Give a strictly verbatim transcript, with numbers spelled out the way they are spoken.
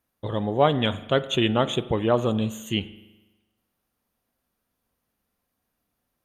Програмування так чи інакше пов'язане з Сі